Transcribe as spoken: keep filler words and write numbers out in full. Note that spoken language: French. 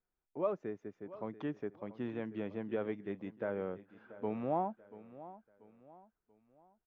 Ouais, c'est c'est c'est tranquille, c'est tranquille. J'aime bien, j'aime bien avec des détails. euh. Bon, moi,